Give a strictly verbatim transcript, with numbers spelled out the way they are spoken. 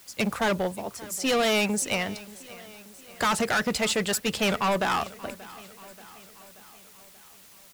incredible vaulted ceilings, and Gothic architecture just became all about like